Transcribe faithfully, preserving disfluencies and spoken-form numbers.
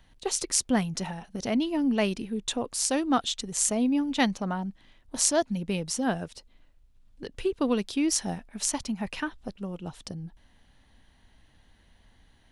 Just explain to her that any young lady who talks so much to the same young gentleman will certainly be observed, that people will accuse her of setting her cap at Lord Lufton.